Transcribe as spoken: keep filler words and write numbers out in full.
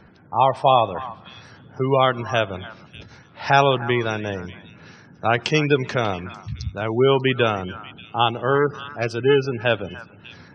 Our Father, who art in heaven, hallowed be thy name. Thy kingdom come, thy will be done, on earth as it is in heaven.